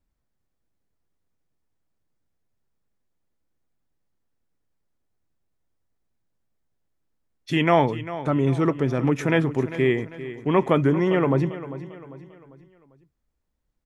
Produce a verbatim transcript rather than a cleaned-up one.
Sí, no, también suelo pensar mucho en eso porque uno cuando es niño lo más importante